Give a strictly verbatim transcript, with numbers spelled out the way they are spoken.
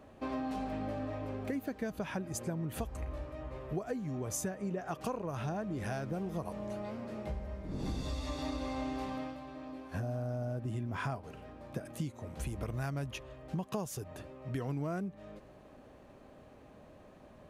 كيف كافح الإسلام الفقر؟ وأي وسائل أقرها لهذا الغرض؟ هذه المحاور تأتيكم في برنامج مقاصد بعنوان